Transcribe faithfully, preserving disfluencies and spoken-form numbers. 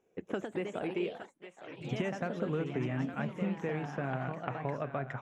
It's just this idea. Yes, absolutely. And I think there is a, a whole, like a